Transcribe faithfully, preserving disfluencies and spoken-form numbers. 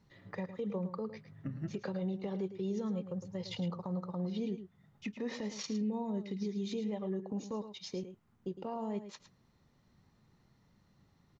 Donc après, Bangkok, mm-hmm. c'est quand même hyper dépaysant, mais comme ça reste une grande, grande ville, tu peux facilement te diriger vers le confort, tu sais, et pas être